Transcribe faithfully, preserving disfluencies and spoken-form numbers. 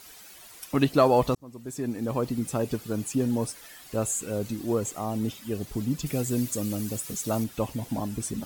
Und ich glaube auch, dass man so ein bisschen in der heutigen Zeit differenzieren muss, dass äh, die U S A nicht ihre Politiker sind, sondern dass das Land doch nochmal ein bisschen